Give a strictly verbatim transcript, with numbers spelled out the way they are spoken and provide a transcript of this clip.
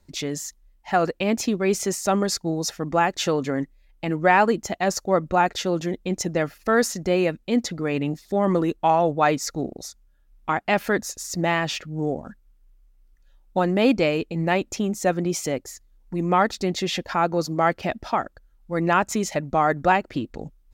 held anti-racist summer schools for Black children, and rallied to escort Black children into their first day of integrating formerly all-white schools. Our efforts smashed Roar. On May Day in nineteen seventy-six, we marched into Chicago's Marquette Park, where Nazis had barred Black people.